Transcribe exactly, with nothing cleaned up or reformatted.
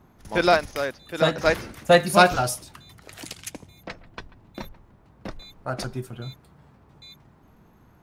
Pillar inside. Pillar inside. Side default last. Right, side default, ja.